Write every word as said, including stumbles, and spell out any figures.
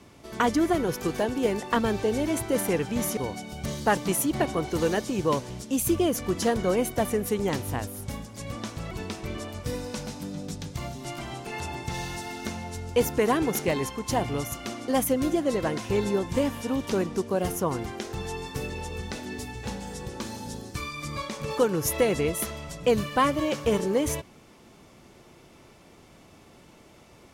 Ayúdanos tú también a mantener este servicio. Participa con tu donativo y sigue escuchando estas enseñanzas. Esperamos que al escucharlos, la semilla del Evangelio dé fruto en tu corazón. Con ustedes, el Padre Ernesto